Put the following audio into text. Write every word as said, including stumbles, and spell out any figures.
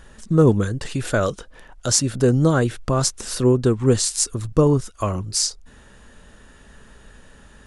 At that moment he felt as if the knife passed through the wrists of both arms.